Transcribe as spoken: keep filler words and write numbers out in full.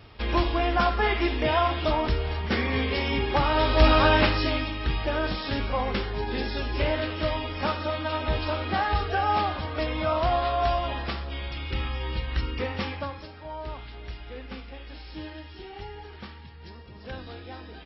不会浪费一秒钟，与你跨过爱情的时空，只是天中草草闹的吵闹都没用。跟你保证过，跟你看这世界怎么样的